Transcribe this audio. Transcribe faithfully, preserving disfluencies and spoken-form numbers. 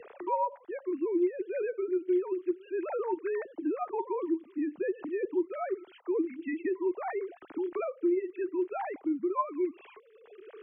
Proponuję, że reprezentujący trzy narody Dragogonów jesteście tutaj, szkolicie się tutaj, współpracujecie tutaj, by bronić